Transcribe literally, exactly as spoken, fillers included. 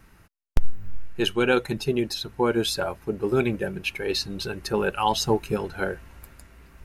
His widow continued to support herself with ballooning demonstrations until it also killed her.